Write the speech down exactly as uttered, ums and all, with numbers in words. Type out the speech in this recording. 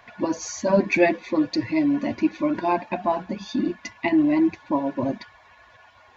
It was so dreadful to him that he forgot about the heat and went forward.